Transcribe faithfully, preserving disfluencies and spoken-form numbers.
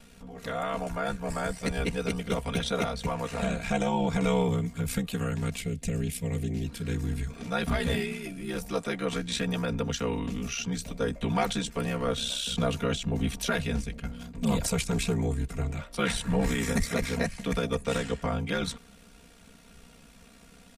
Uh, moment, moment, nie, nie ten mikrofon, jeszcze raz, one more time. Uh, hello, hello, um, thank you very much, uh, Terry, for having me today with you. Najfajniej okay. jest dlatego, że dzisiaj nie będę musiał już nic tutaj tłumaczyć, ponieważ nasz gość mówi w trzech językach. No, ja. Coś tam się mówi, prawda? Coś mówi, więc będziemy tutaj do Terego po angielsku.